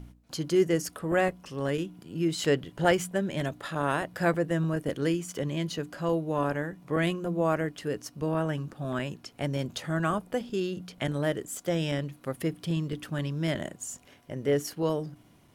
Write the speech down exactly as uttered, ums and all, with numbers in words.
To do this correctly, you should place them in a pot, cover them with at least an inch of cold water, bring the water to its boiling point, and then turn off the heat and let it stand for fifteen to twenty minutes. And this will